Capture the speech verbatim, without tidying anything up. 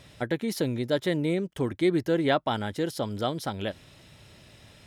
कर्नाटकी संगीताचे नेम थोडकेभितर ह्या पानाचेर समजावन सांगल्यात.